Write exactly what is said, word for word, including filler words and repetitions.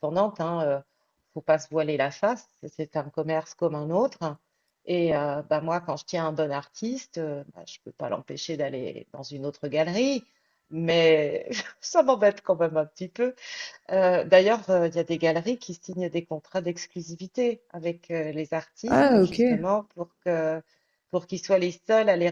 indépendante, hein, euh, faut pas se voiler la face, c'est un commerce comme un autre. Et euh, bah, moi, quand je tiens un bon artiste, euh, bah, je peux pas l'empêcher d'aller dans une autre galerie, mais ça m'embête quand même un petit peu. Euh, d'ailleurs, euh, il y a des galeries qui signent des contrats d'exclusivité avec euh, les artistes, Ah, ok. justement, pour que pour qu'ils soient les seuls à les